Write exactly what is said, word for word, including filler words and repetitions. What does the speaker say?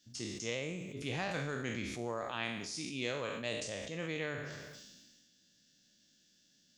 Today, if you haven't heard me before, I am the C E O at MedTech Innovator.